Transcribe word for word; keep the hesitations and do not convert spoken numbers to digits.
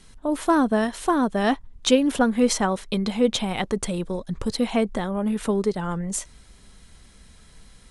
"Oh, father, father!" Jane flung herself into her chair at the table and put her head down on her folded arms.